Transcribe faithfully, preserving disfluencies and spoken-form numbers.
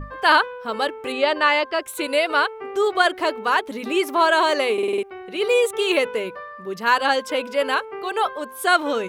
तऽ हमर प्रिय नायकक सिनेमा दू बरखक बाद रिलीज भऽ रहल अछि। रिलीज की हेतैक, बुझा रहल छैक जेना कोनो उत्सव होय।